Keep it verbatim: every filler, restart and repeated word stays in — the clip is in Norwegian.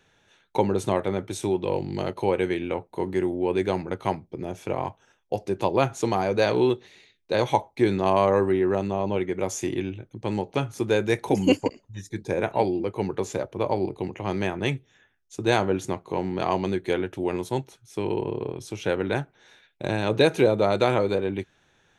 kommer det snart en episode om Kåre Willoch og Gro og de gamle kampene fra åttitallet, som er jo, det er jo, det er jo hakket unna rerun av Norge-Brasil på en måte, så det, det kommer folk til å diskutere, alle kommer til å se på det, alle kommer til å ha en mening, så det er vel snakk om, ja, om en uke eller to eller noe sånt, så, så skjer vel det. Eh, og det tror jeg, der, der har jo dere lykkes